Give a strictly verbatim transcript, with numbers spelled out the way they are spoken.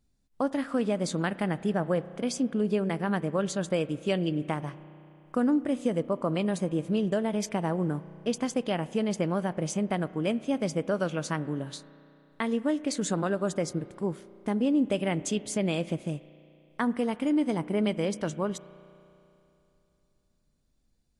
Otra joya de su marca nativa web tres incluye una gama de bolsos de edición limitada. Con un precio de poco menos de diez mil dólares cada uno, estas declaraciones de moda presentan opulencia desde todos los ángulos. Al igual que sus homólogos de Smrtkuf, también integran chips N F C. Aunque la creme de la creme de estos bolsos